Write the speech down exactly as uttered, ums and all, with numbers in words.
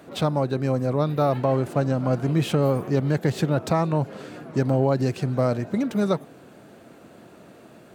Chama wa jamii ya Wanyarwanda ambao wamefanya maadhimisho ya miaka ishirini na tano ya mauaji ya kimbari. Pengine tunaweza